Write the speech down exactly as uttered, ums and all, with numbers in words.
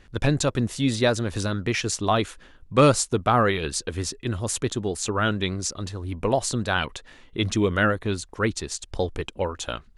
The pent-up enthusiasm of his ambitious life burst the barriers of his inhospitable surroundings until he blossomed out into America's greatest pulpit orator.